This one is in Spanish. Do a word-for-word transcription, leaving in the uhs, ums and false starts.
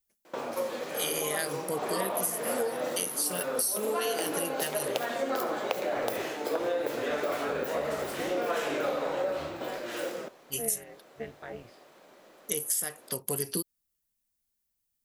eh, por poder adquisitivo eh, sube a treinta mil. Exacto. Del país. Exacto, porque tú